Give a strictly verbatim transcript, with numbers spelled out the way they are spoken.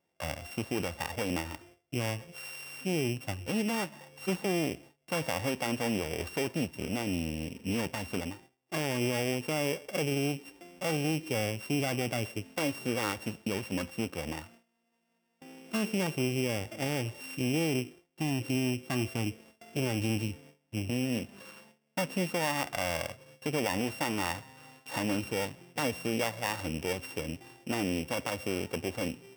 呃师父的法会吗？有，是讲哎，那师父在法会当中有收弟子，那你你有拜师了吗？哦，有，我在二零二零一九新加坡拜师。拜师啊，是有什么资格吗？拜师的资格哦，使用静心放生这种经济。嗯哼，那听说啊，呃，这个网络上啊，传闻说拜师要花很多钱，那你在拜师的部分